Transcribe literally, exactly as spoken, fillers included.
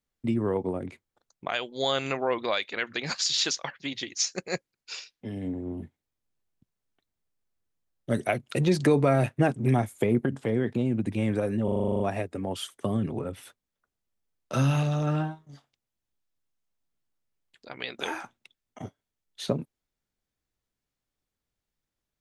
D roguelike. My one roguelike, and everything else is just R P Gs. Mm. Like I, I just go by not my favorite favorite games, but the games I know I had the most fun with. Uh, I mean, they're some